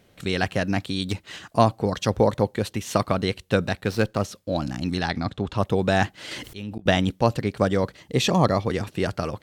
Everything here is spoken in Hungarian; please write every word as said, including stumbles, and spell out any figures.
vélekednek így. A korcsoportok közti szakadék többek között az online világnak tudható be. Én Gubányi Patrik vagyok, és arra, hogy a fiatalok